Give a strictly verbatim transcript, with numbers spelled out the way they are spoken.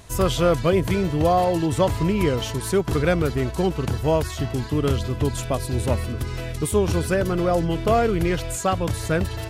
Seja bem-vindo ao Lusofonias, o seu programa de encontro de vozes e culturas de todo o espaço lusófono. Eu sou José Manuel Monteiro e neste Sábado Santo